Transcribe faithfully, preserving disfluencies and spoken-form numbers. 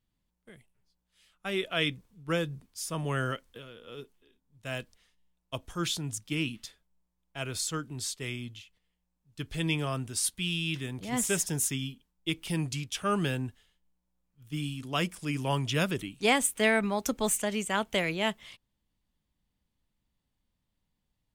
Very nice. I, I read somewhere uh, that a person's gait at a certain stage, depending on the speed and yes. consistency, it can determine the likely longevity. Yes, there are multiple studies out there, yeah.